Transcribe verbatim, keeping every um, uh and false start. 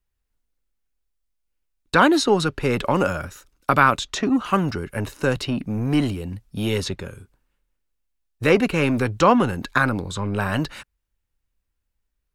Dinosaurs appeared on Earth about two hundred thirty million years ago. They became the dominant animals on land